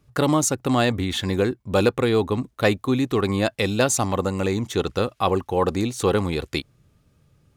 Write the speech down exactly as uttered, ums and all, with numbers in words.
അക്രമാസക്തമായ ഭീഷണികൾ, ബലപ്രയോഗം, കൈക്കൂലി തുടങ്ങിയ എല്ലാ സമ്മർദങ്ങളെയും ചെറുത്ത് അവൾ കോടതിയിൽ സ്വരമുയർത്തി.